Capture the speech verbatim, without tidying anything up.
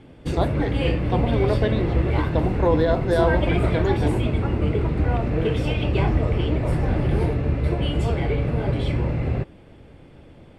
¿Sabes qué? Estamos en una península, estamos rodeados de agua prácticamente, ¿no?